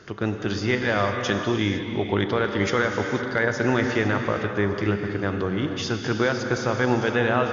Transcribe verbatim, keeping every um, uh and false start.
Pentru că întârzierea centurii ocolitoare a Timișoarei a făcut ca ea să nu mai fie neapărat atât de utilă pe cât ne-am dorit și să trebuiască să avem în vedere alte